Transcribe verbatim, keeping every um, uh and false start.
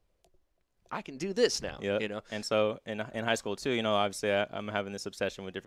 I can do this now, yep. you know. And so in in high school too, you know, obviously I, I'm having this obsession with different